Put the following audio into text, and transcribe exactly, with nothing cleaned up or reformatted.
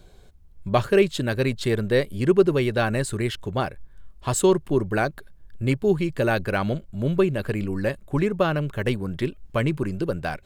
பஹ்ரைச் நகரைச் சேர்ந்த இருபது வயதான சுரேஷ் குமார், ஹசோர்பூர் பிளாக், நிபூஹி கலா கிராமம், மும்பை நகரில் உள்ள குளிர்பானம் கடை ஒன்றில் பணிபுரிந்து வந்தார்.